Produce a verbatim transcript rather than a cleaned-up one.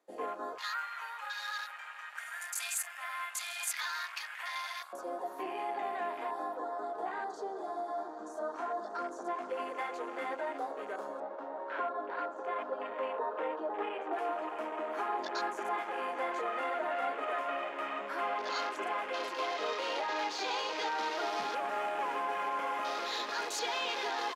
To the feeling I have without your love. So hold on tightly that you'll never let me go. Hold on tightly, we won't break it, please no. Hold on tightly that you'll never let me go. Hold on tightly, together we are unshakable. Unshakable.